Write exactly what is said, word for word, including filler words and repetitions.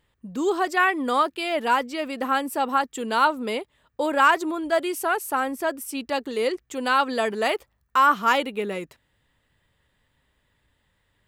दू हजार नओ के राज्य विधानसभा चुनाव मे ओ राजमुन्दरीसँ सांसद सीटक लेल चुनाव लड़लथि आ हारि गेलथि।